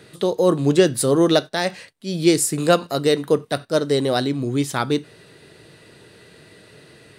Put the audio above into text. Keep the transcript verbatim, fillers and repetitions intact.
तो और मुझे ज़रूर लगता है कि ये सिंघम अगेन को टक्कर देने वाली मूवी साबित